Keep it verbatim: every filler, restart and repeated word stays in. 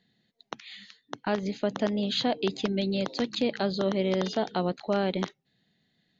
azifatanisha ikimenyetso cye azoherereza abatware